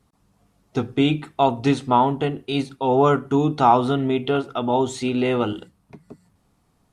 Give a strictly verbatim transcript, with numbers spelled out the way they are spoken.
The peak of this mountain is over two thousand meters above sea level.